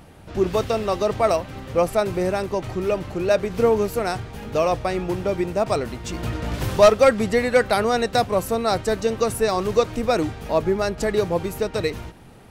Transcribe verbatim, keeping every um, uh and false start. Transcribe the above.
पूर्वतन नगरपाल प्रशांत बेहरा खुल्लम खुल्ला विद्रोह घोषणा दल पर मुंडबिंधा पलटि। बरगढ़ बीजेडी टाणुआ नेता प्रसन्न आचार्य से अनुगत थिबारु अभिमान छाड़ी भविष्य